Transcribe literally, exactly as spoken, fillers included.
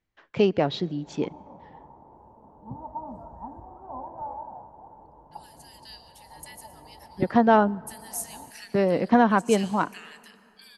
可以表示理解。有看到，真的是有看到，对，有看到他变化。